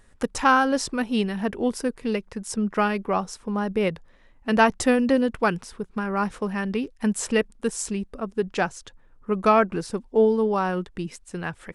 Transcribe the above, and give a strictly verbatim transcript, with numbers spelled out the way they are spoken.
The tireless Mahina had also collected some dry grass for my bed, and I turned in at once with my rifle handy and slept the sleep of the just, regardless of all the wild beasts in Africa.